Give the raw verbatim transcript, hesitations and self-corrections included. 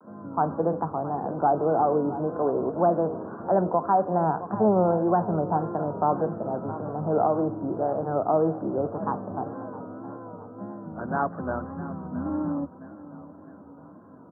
Confident ako na God will always make a way. Whether, alam ko, kahit na, kasi iwasan may chance na may problems and everything, na He'll always be there and He'll always be there to catch us. I now pronounce